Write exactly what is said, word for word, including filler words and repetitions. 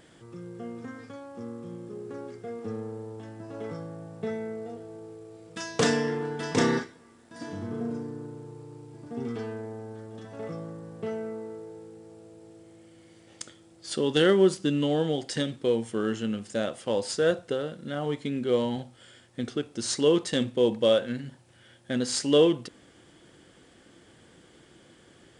So there was the normal tempo version of that falsetta. Now we can go and click the slow tempo button and a slow